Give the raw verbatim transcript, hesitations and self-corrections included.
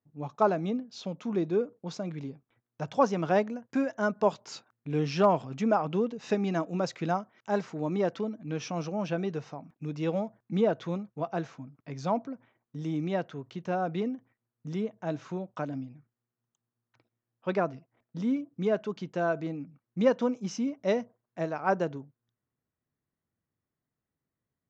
wa qalamin sont tous les deux au singulier. La troisième règle, peu importe le genre du ma'doud, féminin ou masculin, alf wa miyatun ne changeront jamais de forme. Nous dirons miyatun wa alfun. Exemple, li miyatu kitabin, li alfu qalamin. Regardez, li miyatu kitabin. Miyatun ici est al-adadu.